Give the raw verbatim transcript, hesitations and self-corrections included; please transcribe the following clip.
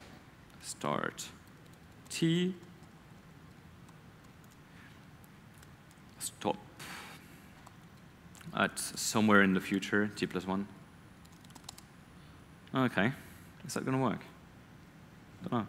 start T, stop at somewhere in the future, T plus one. Okay, is that going to work? I don't know.